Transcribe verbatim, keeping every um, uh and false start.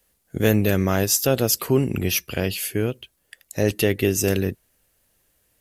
Wenn der Meister das Kundengespräch führt, hält der Geselle